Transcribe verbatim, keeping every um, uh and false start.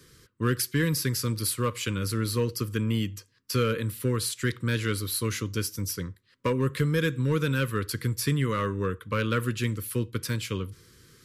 We're experiencing some disruption as a result of the need to enforce strict measures of social distancing, but we're committed more than ever to continue our work by leveraging the full potential of